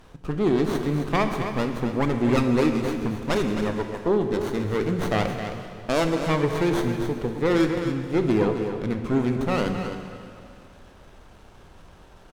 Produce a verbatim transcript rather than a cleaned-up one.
produced in consequence of one of the young ladies complaining of a coldness in her inside, and the conversation took a very convivial and improving turn.